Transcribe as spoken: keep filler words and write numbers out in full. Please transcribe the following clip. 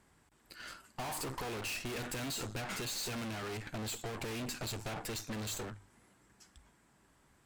After college, he attends a Baptist seminary and is ordained as a Baptist minister.